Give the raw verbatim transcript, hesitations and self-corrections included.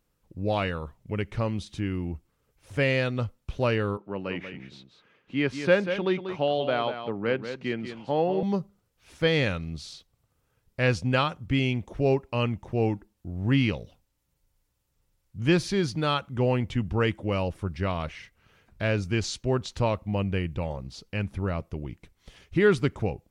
wire when it comes to fan-player relations. relations. He essentially, he essentially called out, out the Redskins' Redskins home fans as not being quote-unquote real. This is not going to break well for Josh as this Sports Talk Monday dawns and throughout the week. Here's the quote.